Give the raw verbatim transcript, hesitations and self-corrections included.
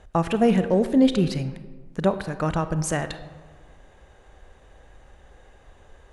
After they had all finished eating, the doctor got up and said,